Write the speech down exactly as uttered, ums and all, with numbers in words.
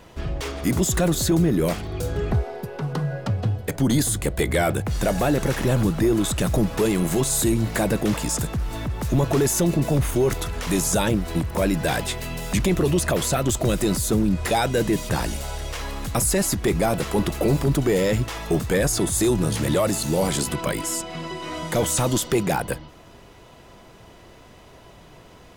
e buscar o seu melhor. É por isso que a Pegada trabalha para criar modelos que acompanham você em cada conquista. Uma coleção com conforto, design e qualidade, de quem produz calçados com atenção em cada detalhe. Acesse pegada ponto com ponto br ou peça o seu nas melhores lojas do país. Calçados Pegada.